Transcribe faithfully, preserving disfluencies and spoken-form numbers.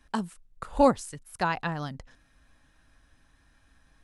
Of course it's Sky Island.